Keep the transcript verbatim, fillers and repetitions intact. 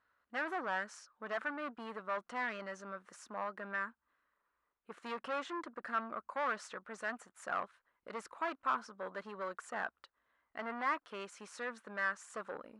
Nevertheless, whatever may be the Voltairianism of the small gamin, if the occasion to become a chorister presents itself, it is quite possible that he will accept, and in that case he serves the Mass civilly.